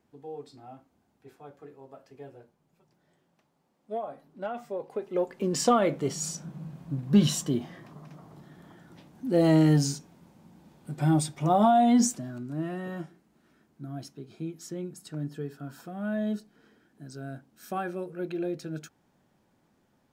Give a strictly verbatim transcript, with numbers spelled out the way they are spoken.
the boards now before I put it all back together. Right, now for a quick look inside this beastie. There's the power supplies down there. Nice big heat sinks, two and three five fives. There's a five volt regulator and a